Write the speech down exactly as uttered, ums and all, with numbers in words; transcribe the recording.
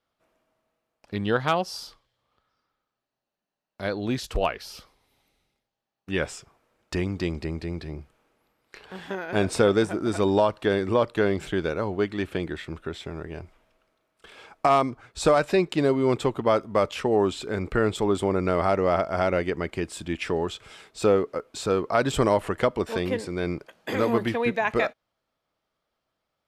In your house? At least twice. Yes. Ding, ding, ding, ding, ding. And so there's there's a lot going lot going through that. Oh, wiggly fingers from Chris Turner again. Um, so I think, you know, we want to talk about, about chores, and parents always want to know, how do I how do I get my kids to do chores? So uh, so I just want to offer a couple of well, things, can, and then that would be. Can we back but, up?